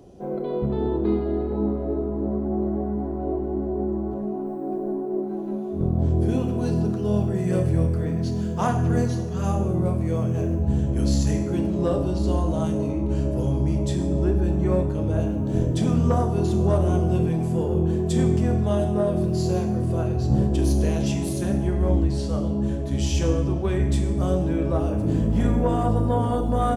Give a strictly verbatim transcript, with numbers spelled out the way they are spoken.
Filled with the glory of your grace, I praise the power of your hand. Your sacred love is all I need for me to live in your command. To love is what I'm living for, to give my love and sacrifice, just as you sent your only son to show the way to a new life. You are the Lord, my